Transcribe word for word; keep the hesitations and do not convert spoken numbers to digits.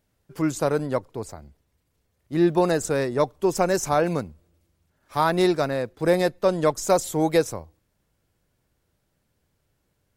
불사른 역도산, 일본에서의 역도산의 삶은 한일 간의 불행했던 역사 속에서